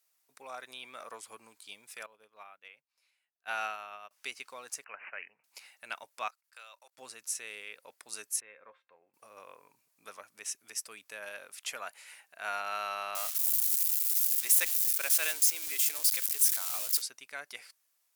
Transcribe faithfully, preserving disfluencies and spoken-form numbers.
populárním rozhodnutím Fialovy vlády pětikoalice klesají. Naopak opozici, opozici rostou. Vy, vy stojíte v čele. Vy jste k preferencím většinou skeptická, ale co se týká těch